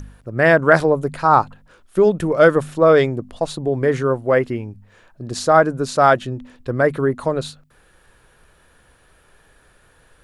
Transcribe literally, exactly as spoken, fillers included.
The mad rattle of the cart filled to overflowing the possible measure of waiting, and decided the sergeant to make a reconnaissance.